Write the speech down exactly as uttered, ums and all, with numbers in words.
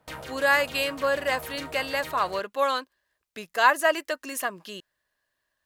पुराय गेमभर रॅफ्रीन केल्ले फावोर पळोवन पिकार जाली तकली सामकी.